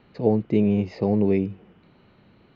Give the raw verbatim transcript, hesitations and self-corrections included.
its own thing in its own way.